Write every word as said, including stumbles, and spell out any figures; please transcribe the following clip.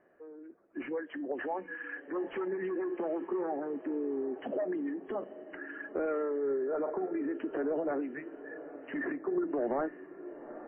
Euh, Joël, tu me rejoins. Donc tu as amélioré ton record de trois minutes. Euh, alors comme on disait tout à l'heure à l'arrivée, tu fais comme le Bourdin.